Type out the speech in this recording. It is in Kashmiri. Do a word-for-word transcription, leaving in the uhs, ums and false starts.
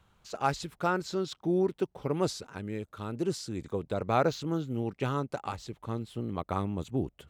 آصف خان سٕنٛز کوٗر تہٕ خُرَمس امہِ خاندرٕ سۭتۍ گوٚو دربارس منٛز نوٗر جہاں تہٕ آصف خان سُنٛد مقام مضبوٗط۔